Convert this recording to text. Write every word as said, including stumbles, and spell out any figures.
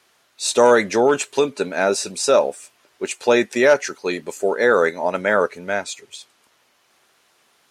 starring George Plimpton as himself, which played theatrically before airing on American Masters.